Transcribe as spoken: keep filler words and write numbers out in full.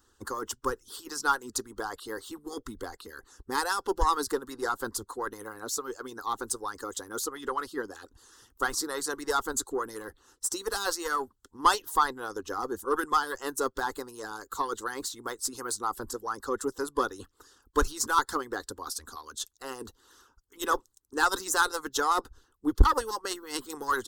coach, but he does not need to be back here. He won't be back here. Matt Applebaum is going to be the offensive coordinator. I know some of, I mean, the offensive line coach. I know some of you don't want to hear that. Frank Cignetti is going to be the offensive coordinator. Steve Addazio might find another job. If Urban Meyer ends up back in the uh, college ranks, you might see him as an offensive line coach with his buddy, but he's not coming back to Boston College. And, you know, now that he's out of a job, we probably won't be making more